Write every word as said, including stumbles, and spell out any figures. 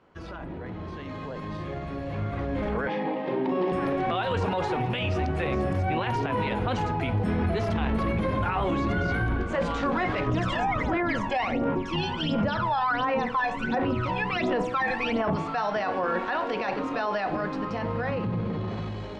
Right in the same place. Terrific. Well, that was the most amazing thing. I mean, last time we had hundreds of people. This time it's going to be thousands. It says terrific, just as clear as day. T E R R I F I C. I mean, can you imagine a spider being able to spell that word? I don't think I could spell that word to the tenth grade.